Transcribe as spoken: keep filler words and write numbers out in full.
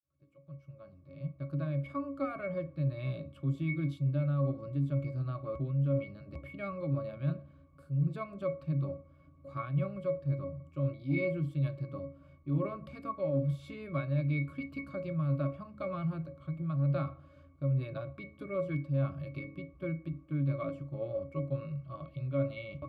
조금 중간인데. 그 다음에 평가를 할 때는 조직을 진단하고 문제점 개선하고 좋은 점이 있는데, 필요한 건 뭐냐면 긍정적 태도, 관용적 태도, 좀 이해해줄 수 있는 태도, 요런 태도가 없이 만약에 크리틱하기만 하다, 평가만 하다, 하기만 하다, 그럼 이제 난 삐뚤어질 테야, 이렇게 삐뚤삐뚤 돼가지고 조금 어, 인간이